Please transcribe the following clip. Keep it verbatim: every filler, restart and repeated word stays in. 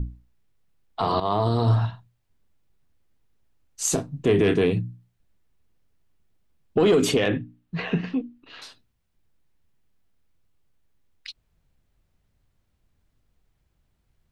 啊，是，对对对，我有钱。